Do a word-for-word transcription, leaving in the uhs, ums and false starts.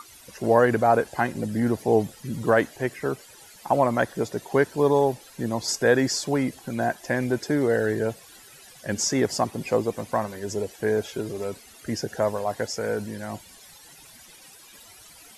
that's worried about it painting a beautiful, great picture. I want to make just a quick little, you know, steady sweep in that ten to two area and see if something shows up in front of me. Is it a fish? Is it a piece of cover? Like I said, you know.